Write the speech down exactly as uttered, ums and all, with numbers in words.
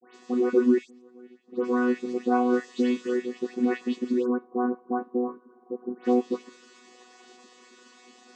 The wires in the power exchange radius are connected to the electronic platform. The control